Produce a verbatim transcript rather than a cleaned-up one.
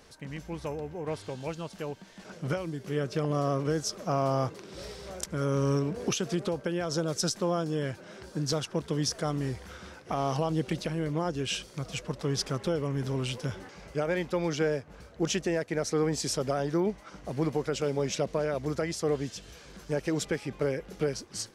Impulzov, obrovskou možnosťou. Veľmi priateľná vec a e, ušetrí to peniaze na cestovanie za športoviskami a hlavne priťahňuje mládež na tie športoviská. To je veľmi dôležité. Ja verím tomu, že určite nejakí nasledovníci sa nájdú a budú pokračovať moji šľapaje a budú takisto robiť nejaké úspechy pre, pre